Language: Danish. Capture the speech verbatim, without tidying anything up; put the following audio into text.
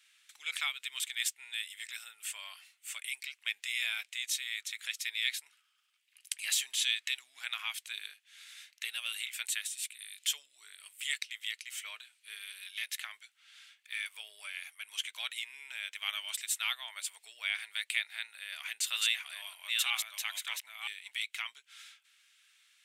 Skulderklappet, det er måske næsten i virkeligheden for, for enkelt, men det er det til, til Christian Eriksen. Jeg synes, den uge, han har haft, den har været helt fantastisk. To virkelig, virkelig flotte landskampe, hvor man måske godt inden, det var der jo også lidt snakker om, altså hvor god er han, hvad kan han, og han træder ind og, og tager taktstokken i begge kampe.